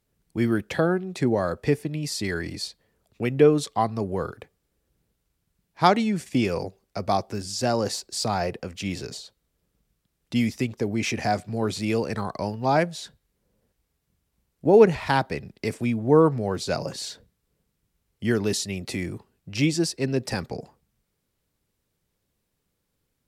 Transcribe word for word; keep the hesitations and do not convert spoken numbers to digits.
we return to our Epiphany series, Windows on the Word. How do you feel about the zealous side of Jesus? Do you think that we should have more zeal in our own lives? What would happen if we were more zealous? You're listening to Jesus in the Temple.